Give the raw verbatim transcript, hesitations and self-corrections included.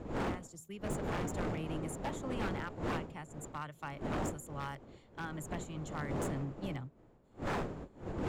Just leave us a five-star rating, especially on Apple Podcasts and Spotify. It helps us a lot, um, especially in charts and, you know,